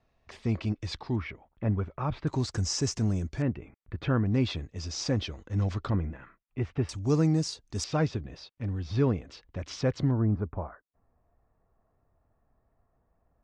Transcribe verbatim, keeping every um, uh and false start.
Thinking is crucial, and with obstacles consistently impending, determination is essential in overcoming them. It's this willingness, decisiveness, and resilience that sets Marines apart.